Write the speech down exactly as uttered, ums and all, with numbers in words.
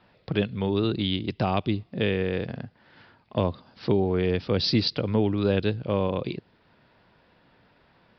på den måde i et derby, øh, og få, øh, få assist og mål ud af det, og